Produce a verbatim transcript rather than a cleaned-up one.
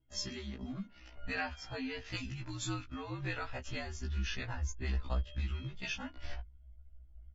وسیله اون درخت‌های خیلی بزرگ رو به راحتی از ریشه و از دل خاک بیرون میکشن